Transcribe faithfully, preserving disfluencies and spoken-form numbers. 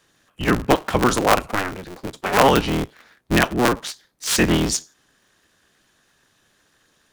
Your book covers a lot of ground. It includes biology, networks, cities,